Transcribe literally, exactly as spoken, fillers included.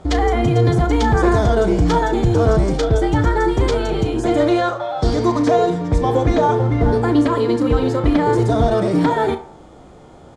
Let me saw you into your utopia.